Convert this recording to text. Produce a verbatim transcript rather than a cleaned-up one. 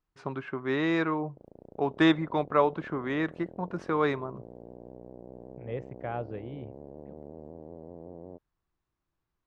do chuveiro? Ou teve que comprar outro chuveiro? O que que aconteceu aí, mano? Nesse caso aí,